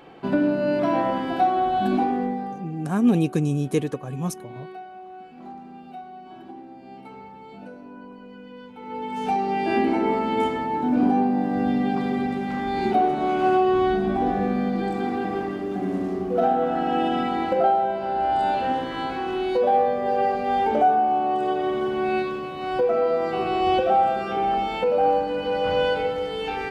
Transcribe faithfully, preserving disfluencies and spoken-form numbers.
何の肉に似てるとかありますか？